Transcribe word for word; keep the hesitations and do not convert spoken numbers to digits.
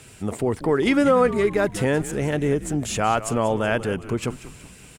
in the fourth quarter. Even though it got tense, they had to hit some shots and all that to push a